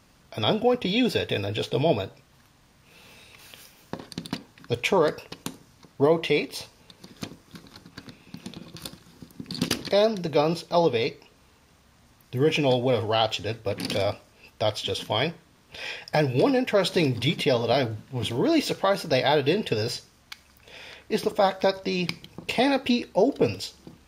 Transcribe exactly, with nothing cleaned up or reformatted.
and I'm going to use it in just a moment. The turret rotates and the guns elevate. The original would have ratcheted, but uh, that's just fine. And one interesting detail that I was really surprised that they added into this is the fact that the canopy opens